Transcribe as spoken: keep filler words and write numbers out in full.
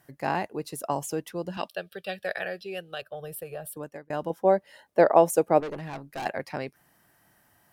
gut, which is also a tool to help them protect their energy and like only say yes to what they're available for, they're also probably going to have gut or tummy